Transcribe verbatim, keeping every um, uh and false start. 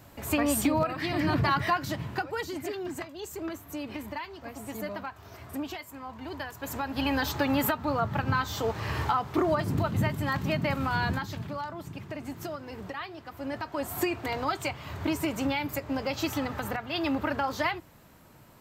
Ксения Спасибо. Георгиевна, да, как же, какой же день независимости без драников, Спасибо. без этого замечательного блюда. Спасибо, Ангелина, что не забыла про нашу а, просьбу. Обязательно отведаем а, наших белорусских традиционных драников. И на такой сытной ноте присоединяемся к многочисленным поздравлениям. Мы продолжаем.